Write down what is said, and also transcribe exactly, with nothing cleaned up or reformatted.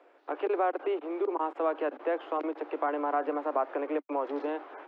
अखिल भारतीय हिंदू महासभा के अध्यक्ष स्वामी चक्की पाणी महाराज हमारे साथ बात करने के लिए मौजूद हैं।